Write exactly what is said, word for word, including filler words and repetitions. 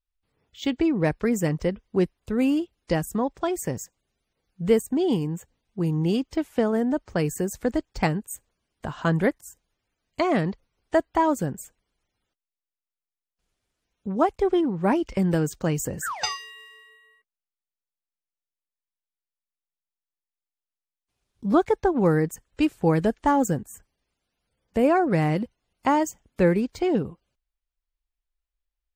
should be represented with three decimal places. This means we need to fill in the places for the tenths, the hundredths, and the thousandths. What do we write in those places? Look at the words before the thousandths. They are read as thirty-two.